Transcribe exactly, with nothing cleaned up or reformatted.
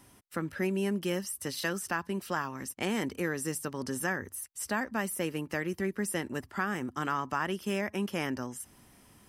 From premium gifts to show-stopping flowers and irresistible desserts, start by saving thirty-three percent with Prime on all body care and candles.